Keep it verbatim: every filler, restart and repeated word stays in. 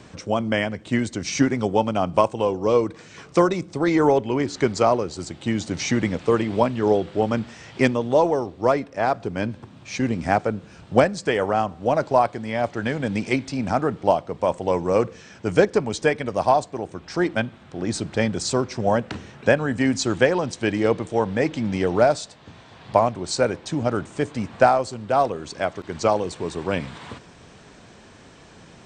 One man accused of shooting a woman on Buffalo Road. thirty-three-year-old Luis Gonzalez is accused of shooting a thirty-one-year-old woman in the lower right abdomen. Shooting happened Wednesday around one o'clock in the afternoon in the eighteen hundred block of Buffalo Road. The victim was taken to the hospital for treatment. Police obtained a search warrant, then reviewed surveillance video before making the arrest. Bond was set at two hundred fifty thousand dollars after Gonzalez was arraigned.